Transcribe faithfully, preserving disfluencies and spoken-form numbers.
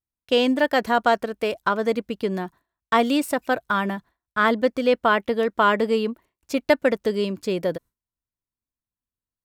കേന്ദ്ര കഥാപാത്രത്തെ അവതരിപ്പിക്കുന്ന അലി സഫർ ആണ് ആൽബത്തിലെ പാട്ടുകൾ പാടുകയും ചിട്ടപ്പെടുത്തുകയും ചെയ്തത്.